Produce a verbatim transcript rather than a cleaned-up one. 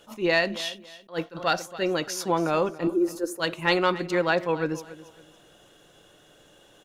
off the edge, like the bus thing like swung out, and he's just like hanging on for dear life over this